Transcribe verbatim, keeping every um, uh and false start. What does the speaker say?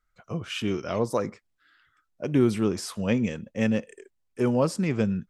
oh shoot, I was like, that dude was really swinging, and it it wasn't even